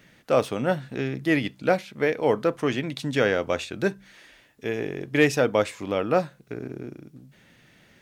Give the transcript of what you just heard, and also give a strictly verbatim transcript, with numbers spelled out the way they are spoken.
Daha sonra e, geri gittiler ve orada projenin ikinci ayağı başladı. E, bireysel başvurularla e,